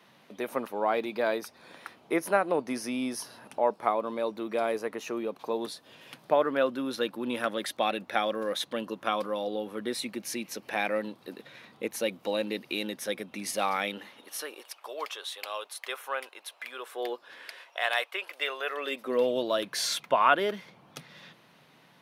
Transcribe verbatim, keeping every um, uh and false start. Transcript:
different variety, guys. It's not no disease or powder mildew, guys. I can show you up close. Powder mildew is like when you have like spotted powder or sprinkled powder all over. This you could see it's a pattern. It's like blended in. It's like a design. It's like it's gorgeous, you know. It's different. It's beautiful, and I think they literally grow like spotted.